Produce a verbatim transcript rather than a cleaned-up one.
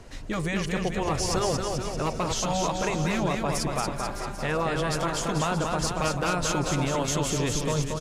E eu vejo que a população, ela passou, aprendeu a participar. Ela já está acostumada a participar, dar a sua opinião, as suas sugestões.